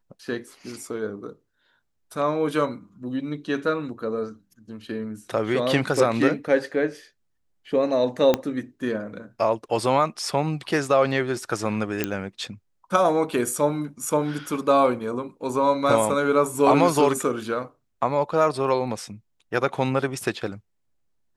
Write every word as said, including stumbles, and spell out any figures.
Shakespeare soyadı. Tamam hocam. Bugünlük yeter mi bu kadar bizim şeyimiz? Şu Tabii, kim an kazandı? bakayım kaç kaç. Şu an altı altı bitti yani. Al, o zaman son bir kez daha oynayabiliriz kazanını belirlemek için. Tamam okey. Son, son bir tur daha oynayalım. O zaman ben Tamam. sana biraz zor bir Ama soru zor soracağım. ama o kadar zor olmasın. Ya da konuları biz seçelim.